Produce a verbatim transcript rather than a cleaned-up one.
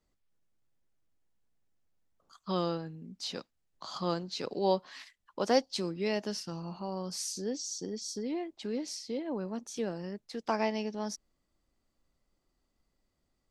很久很久。我我在九月的时候，十十十月、九月、十月，我也忘记了，就大概那个段时